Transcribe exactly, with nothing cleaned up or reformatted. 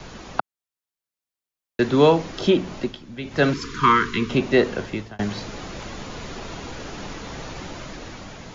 The duo keyed the victim's car and kicked it a few times.